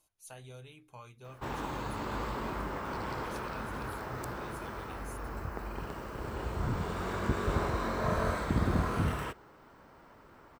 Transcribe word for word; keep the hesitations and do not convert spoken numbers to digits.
سیارهای پایدار کوچک از